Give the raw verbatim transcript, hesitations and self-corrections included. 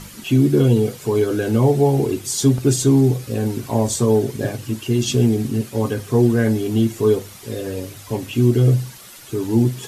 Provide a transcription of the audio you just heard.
computer, for your Lenovo, it's SuperZoo, and also the application you need, or the program you need for your uh, computer to root